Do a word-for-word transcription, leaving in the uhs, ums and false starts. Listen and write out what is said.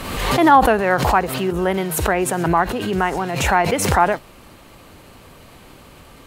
And although there are quite a few linen sprays on the market, you might want to try this product.